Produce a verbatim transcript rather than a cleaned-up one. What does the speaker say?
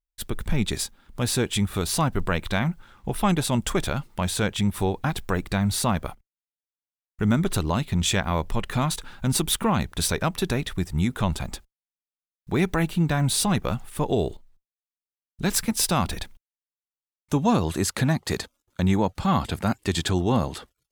Facebook pages by searching for Cyber Breakdown, or find us on Twitter by searching for at Breakdown Cyber. Remember to like and share our podcast and subscribe to stay up to date with new content. We're breaking down cyber for all. Let's get started. The world is connected, and you are part of that digital world.